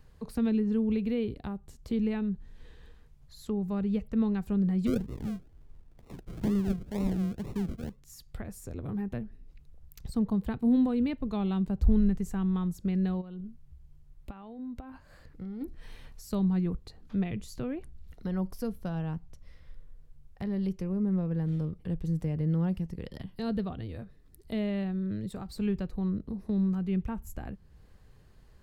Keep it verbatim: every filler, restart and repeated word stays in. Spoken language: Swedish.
Också en väldigt rolig grej att tydligen så var det jättemånga från den här juryn, Press eller vad de heter, som kom fram. Hon var ju med på galan för att hon är tillsammans med Noel Baumbach mm. som har gjort Marriage Story. Men också för att eller Little Women var väl ändå representerad i några kategorier. Ja, det var den ju. Ehm, så absolut att hon, hon hade ju en plats där.